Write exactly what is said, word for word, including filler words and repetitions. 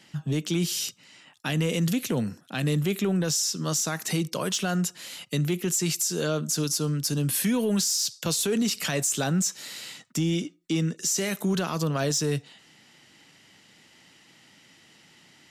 wirklich eine Entwicklung. Eine Entwicklung, dass man sagt, hey, Deutschland entwickelt sich zu, zu, zu, zu einem Führungspersönlichkeitsland, die in sehr guter Art und Weise